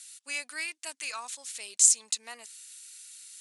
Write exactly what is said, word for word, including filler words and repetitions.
We agreed that the awful fate seemed to menace